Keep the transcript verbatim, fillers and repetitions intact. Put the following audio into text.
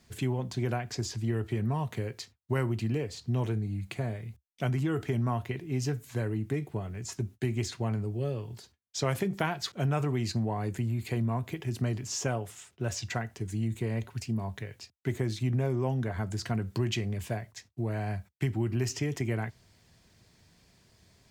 If you want to get access to the European market, where would you list? Not in the U K. And the European market is a very big one. It's the biggest one in the world. So I think that's another reason why the U K market has made itself less attractive, the U K equity market, because you no longer have this kind of bridging effect where people would list here to get access.